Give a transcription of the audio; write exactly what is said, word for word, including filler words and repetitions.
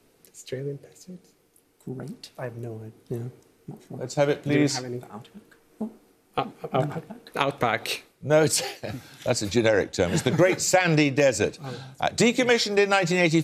Australian peasants. Great. I have no idea. Yeah. Let's have it, please. Do you have any outback? Oh. Uh, uh, outback. Outback. No, it's, that's a generic term. It's the Great Sandy Desert. Uh, decommissioned in nineteen eighty-five.